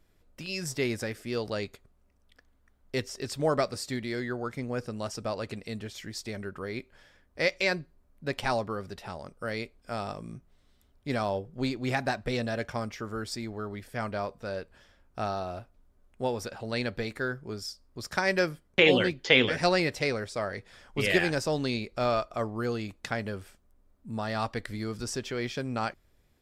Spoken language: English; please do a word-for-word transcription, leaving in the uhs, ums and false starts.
these days I feel like it's it's more about the studio you're working with and less about like an industry standard rate a- and the caliber of the talent, right? Um, you know, we, we had that Bayonetta controversy where we found out that, uh, what was it? Helena Baker was, was kind of Taylor, only, Taylor, Helena Taylor, sorry, was yeah. giving us only uh, a really kind of myopic view of the situation, not